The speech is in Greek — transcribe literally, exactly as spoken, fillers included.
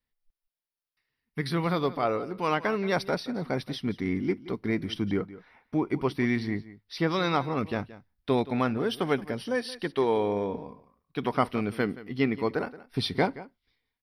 Δεν ξέρω πώς θα το πάρω. Λοιπόν, να κάνουμε μια στάση, να ευχαριστήσουμε τη Leap, το Creative Studio, που υποστηρίζει σχεδόν ένα χρόνο πια το Command ο ες, το Vertical Slice και το, και το Halftone εφ εμ γενικότερα, φυσικά.